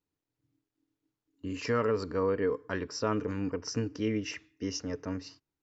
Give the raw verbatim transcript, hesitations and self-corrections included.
Еще раз говорю, Александр Марцинкевич, песня «Отомстить».